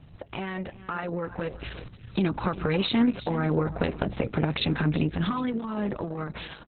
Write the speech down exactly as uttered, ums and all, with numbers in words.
and I work with, you know, corporations, or I work with, let's say, production companies in Hollywood, or